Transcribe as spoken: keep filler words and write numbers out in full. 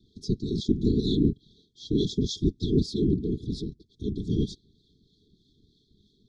מצאתי איזשהו גרעין שיש לו שליטה מסוימת במחוזות. אותו דבר